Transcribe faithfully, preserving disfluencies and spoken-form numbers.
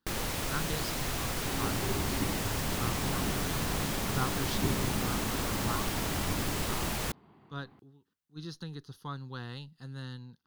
not just on um, about their school or about, um, but we just think it's a fun way. And then